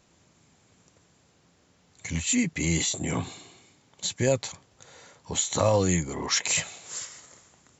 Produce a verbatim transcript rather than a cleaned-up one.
включи песню спят усталые игрушки